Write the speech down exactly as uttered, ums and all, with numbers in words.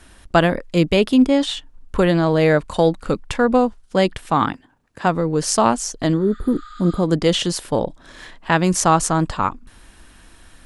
Butter a baking dish, put in a layer of cold cooked turbot, flaked fine. Cover with sauce and roux until the dish is full, having sauce on top.